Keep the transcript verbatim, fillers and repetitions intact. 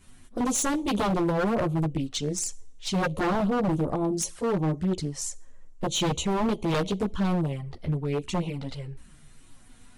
When the sun began to lower over the beaches, she had gone home with her arms full of arbutus, but she had turned at the edge of the pine land and waved her hand at him.